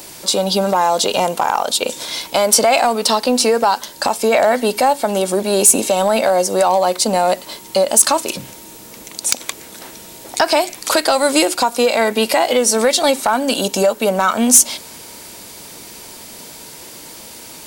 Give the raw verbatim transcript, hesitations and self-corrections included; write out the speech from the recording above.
in human biology and biology. And today I will be talking to you about Coffea arabica from the Rubiaceae family, or as we all like to know it, it as coffee. So. Okay, quick overview of Coffea arabica. It is originally from the Ethiopian mountains.